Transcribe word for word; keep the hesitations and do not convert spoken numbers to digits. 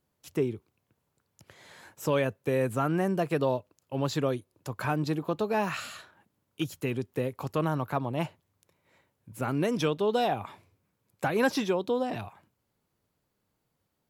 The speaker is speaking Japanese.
来ている。そうやって残念だけど面白いと感じることが生きているってことなのかもね。残念上等だよ。台無し上等だよ。